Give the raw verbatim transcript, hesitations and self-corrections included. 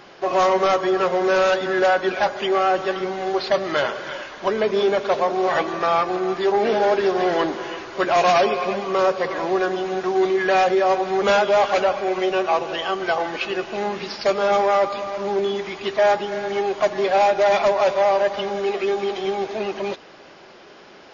قضوا ما بينهما إلا بالحق وأجل مسمى والذين كفروا عما أنذروا معرضون قل أرأيتم ما تدعون من دون الله أروني ماذا خلقوا من الأرض أم لهم شرك في السماوات ائتوني بكتاب من قبل هذا أو أثارة من علم إن كنتم